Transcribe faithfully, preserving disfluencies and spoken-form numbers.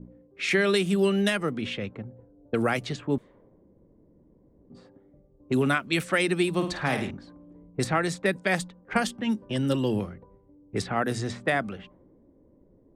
Surely he will never be shaken. The righteous will. He will not be afraid of evil tidings. His heart is steadfast, trusting in the Lord. His heart is established.